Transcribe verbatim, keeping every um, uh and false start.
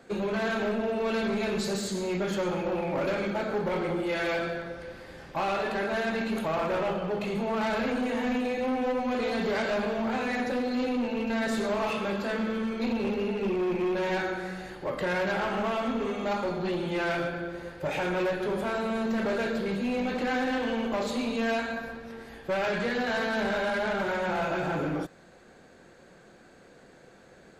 غلام ولم يمسسني بشر ولم أك بغيا قال كذلك قال ربك هو علي هين ولنجعله آية للناس ورحمة منا وكان أمرا مقضيا فحملته فانتبذت به مكانا قصيا فجاءها